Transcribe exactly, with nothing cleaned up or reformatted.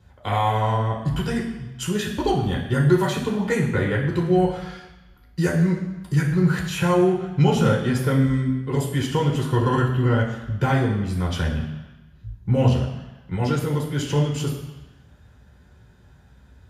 A, I tutaj czuję się podobnie, jakby właśnie to był gameplay, jakby to było, jakbym, jakbym chciał, może jestem rozpieszczony przez horrory, które dają mi znaczenie, może, może jestem rozpieszczony przez